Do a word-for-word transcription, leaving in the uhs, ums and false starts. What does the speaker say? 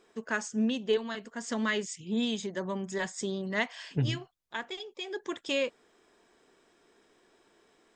me deu uma educação mais rígida, vamos dizer assim, né? E Uhum. eu até entendo porque